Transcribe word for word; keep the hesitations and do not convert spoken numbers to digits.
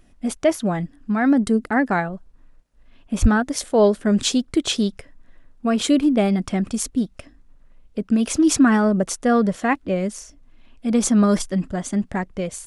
is this one, Marmaduke Argyle. His mouth is full from cheek to cheek. Why should he then attempt to speak? It makes me smile, but still the fact is, it is a most unpleasant practice.